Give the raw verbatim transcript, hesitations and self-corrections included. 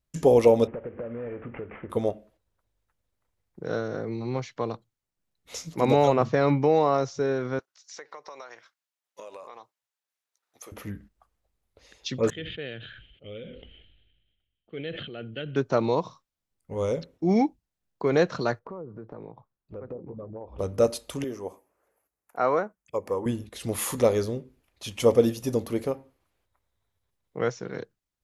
Support, genre en mode t'appelles ta mère et tout, tu vois, tu fais comment? Euh, maman, je suis pas là. Ton Maman, on a fait un bond à ce- cinquante ans en arrière. Voilà, Voilà. on peut plus. Tu Vas-y. préfères Ouais. connaître la date de ta mort Ouais. ou connaître la cause de ta mort? La Pourquoi t'es date de mort? ma mort. La date tous les jours. Ah ouais? Ah bah oui, que je m'en fous de la raison. Tu, tu vas pas l'éviter dans tous les cas. Ouais, c'est vrai.